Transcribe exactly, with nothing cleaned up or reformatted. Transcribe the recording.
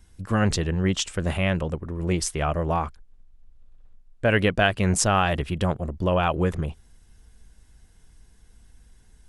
He grunted and reached for the handle that would release the outer lock. "Better get back inside if you don't want to blow out with me."